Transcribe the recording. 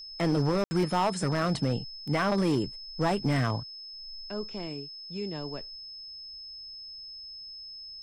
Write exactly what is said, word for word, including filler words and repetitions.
and the world revolves around me. Now leave, right now. Okay, you know what.